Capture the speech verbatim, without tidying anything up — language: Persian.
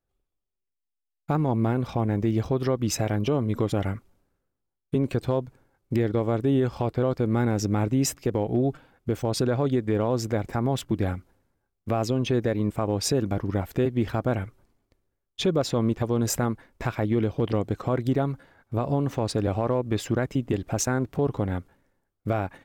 اما من خواننده خود را بی سرانجام می‌گذارم. این کتاب گردآورده خاطرات من از مردی است که با او به فاصله‌های دراز در تماس بودم و از آنچه در این فواصل بر او رفته بیخبرم. چه بسا می توانستم تخیل خود را به کار گیرم و آن فاصله ها را به صورتی دلپسند پر کنم و